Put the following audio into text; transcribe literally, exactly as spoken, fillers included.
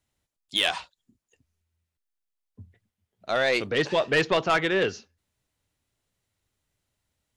Yeah. All right. So baseball, baseball talk it is.